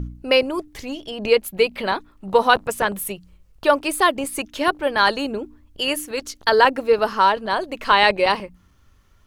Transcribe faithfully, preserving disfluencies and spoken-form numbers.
ਮੈਨੂੰ three idiots ਦੇਖਣਾ ਬਹੁਤ ਪਸੰਦ ਸੀ ਕਿਉਂਕਿ ਸਾਡੀ ਸਿੱਖਿਆ ਪ੍ਰਣਾਲੀ ਨੂੰ ਇਸ ਵਿੱਚ ਅਲੱਗ ਵਿਵਹਾਰ ਨਾਲ ਦਿਖਾਇਆ ਗਿਆ ਹੈ।